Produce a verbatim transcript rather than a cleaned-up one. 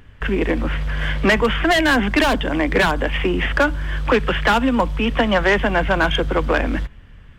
Kvirenost, nego sve nas građane grada Siska koji postavljamo pitanja vezana za naše probleme.